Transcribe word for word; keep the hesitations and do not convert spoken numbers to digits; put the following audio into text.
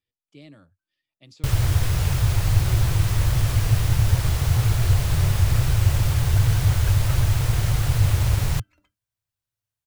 dinner. And so